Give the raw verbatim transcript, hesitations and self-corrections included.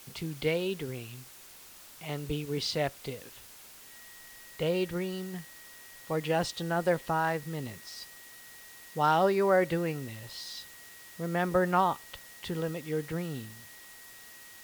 to daydream and be receptive. Daydream for just another five minutes. While you are doing this, remember not to limit your dream.